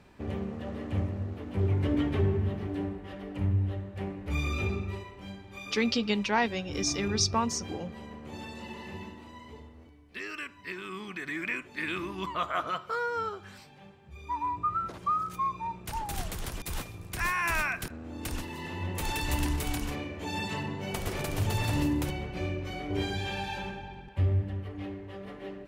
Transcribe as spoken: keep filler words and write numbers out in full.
Drinking and driving is irresponsible. Do do do do do do. Ah!